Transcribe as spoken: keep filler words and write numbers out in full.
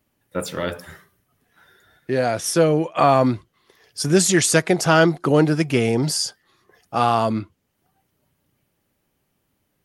That's right. Yeah. So, um, so this is your second time going to the games. Um,